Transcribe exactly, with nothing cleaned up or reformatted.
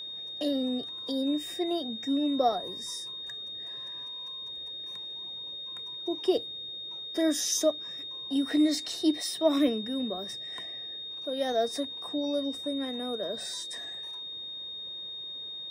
and infinite Goombas. Okay, there's so, you can just keep spawning Goombas. So yeah, that's a cool little thing I noticed.